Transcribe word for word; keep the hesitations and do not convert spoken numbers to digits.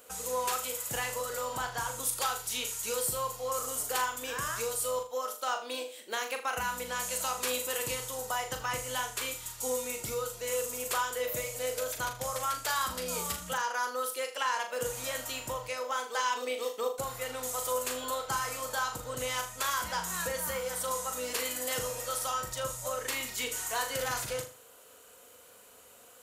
Ochi, traigo lo madal buscocci. Io so por rusgarmi, io so por stop me. Nanche pararmi, nanche stop me. Perché tu baita bai dilanti. Come Dios de mi bande fake niggas sta por vantarmi. Clara nos que clara, pero tien tipo que aguantarmi. No confia en un paso ni uno te ayuda con nada. Pensei eu sou pra me real nego, tô só um tio por real. Já dirás que